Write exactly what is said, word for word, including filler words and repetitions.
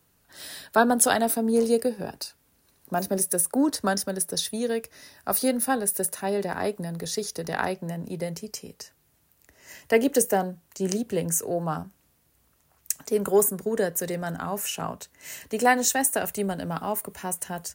weil man zu einer Familie gehört. Manchmal ist das gut, manchmal ist das schwierig. Auf jeden Fall ist das Teil der eigenen Geschichte, der eigenen Identität. Da gibt es dann die Lieblingsoma, den großen Bruder, zu dem man aufschaut, die kleine Schwester, auf die man immer aufgepasst hat,